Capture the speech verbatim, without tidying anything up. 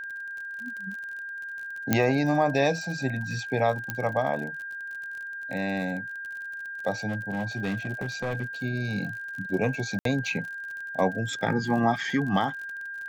E aí, numa dessas, ele desesperado pro trabalho, é, passando por um acidente, ele percebe que durante o acidente, alguns caras vão lá filmar